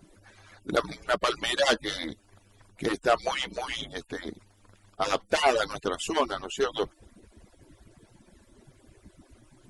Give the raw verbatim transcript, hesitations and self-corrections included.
la, una palmera que, que está muy, muy este, adaptada a nuestra zona, ¿no es cierto?